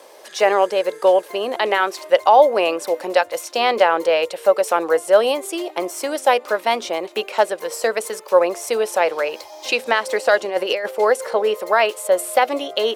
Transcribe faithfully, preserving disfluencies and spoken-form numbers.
General David Goldfein announced that all wings will conduct a stand-down day to focus on resiliency and suicide prevention because of the service's growing suicide rate. Chief Master Sergeant of the Air Force Khalith Wright says seventy-eight